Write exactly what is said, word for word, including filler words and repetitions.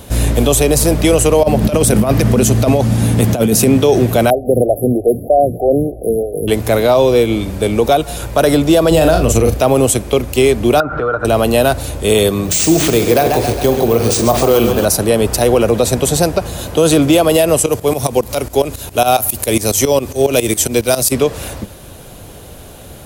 Entonces, en ese sentido, nosotros vamos a estar observantes, por eso estamos estableciendo un canal de relación directa con eh, el encargado del, del local, para que el día de mañana, nosotros estamos en un sector que durante horas de la mañana eh, sufre gran congestión, como es el semáforo de, de la salida de Michaigo en la ruta ciento sesenta. Entonces, el día de mañana nosotros podemos aportar con la fiscalización o la dirección de tránsito